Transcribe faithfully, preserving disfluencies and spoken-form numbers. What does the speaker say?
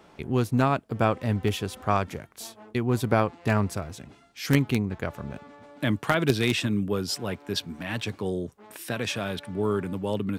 It was not about ambitious projects. It was about downsizing, shrinking the government. And privatization was like this magical, fetishized word in the Weld administration.